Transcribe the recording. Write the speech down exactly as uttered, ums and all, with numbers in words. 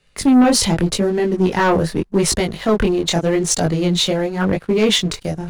Makes me most happy to remember the hours we, we spent helping each other in study and sharing our recreation together.